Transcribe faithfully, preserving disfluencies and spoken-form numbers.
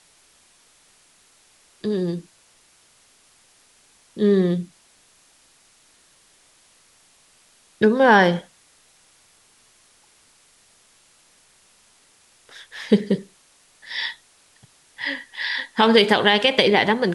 Ừ. Ừ. Đúng rồi. Không thì thật ra cái tỷ lệ đó mình